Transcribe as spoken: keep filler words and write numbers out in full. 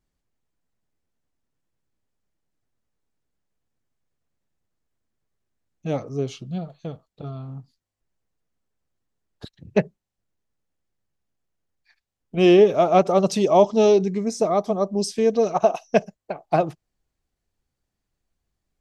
Ja, sehr schön. Ja, ja. Da. Nee, er hat auch natürlich auch eine, eine gewisse Art von Atmosphäre. Aber